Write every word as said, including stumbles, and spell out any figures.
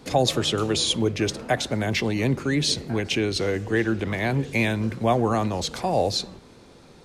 Calls for service would just exponentially increase, which is a greater demand. And while we're on those calls,